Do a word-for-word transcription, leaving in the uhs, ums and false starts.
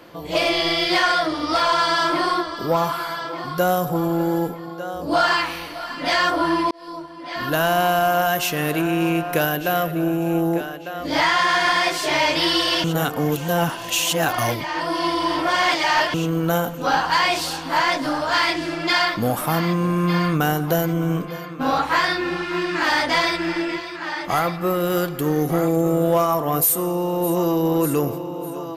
illallahu wahdahu wahdahu la syarika lahu la syarika lahu wa ashhadu anna Muhammadan Muhammadan abduhu wa rasuluh.